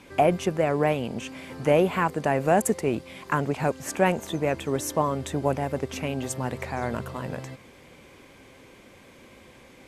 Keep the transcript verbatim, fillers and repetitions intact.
edge of their range. They have the diversity, and we hope the strength to be able to respond to whatever the changes might occur in our climate.